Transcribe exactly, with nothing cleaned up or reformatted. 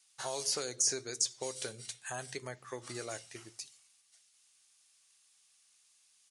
Also exhibits potent antimicrobial activity.